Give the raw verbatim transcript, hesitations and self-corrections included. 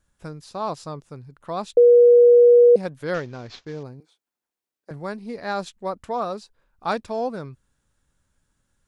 then saw something had crossed. He had very nice feelings, and when he asked what 'twas, I told him.